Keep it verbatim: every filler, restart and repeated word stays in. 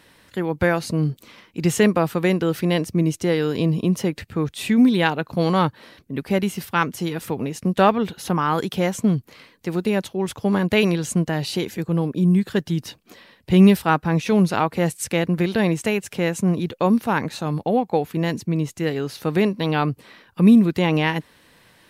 skriver Børsen. I december forventede Finansministeriet en indtægt på tyve milliarder kroner, men nu kan de se frem til at få næsten dobbelt så meget i kassen. Det vurderer Troels Kromann Danielsen, der er cheføkonom i Nykredit. Pengene fra pensionsafkastskatten vælter ind i statskassen i et omfang, som overgår Finansministeriets forventninger. Og min vurdering er, at